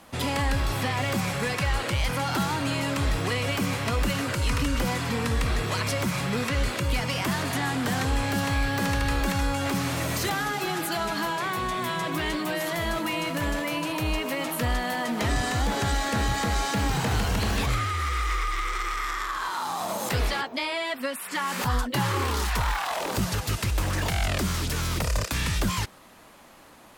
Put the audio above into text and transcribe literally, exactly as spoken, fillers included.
Never stop, oh no.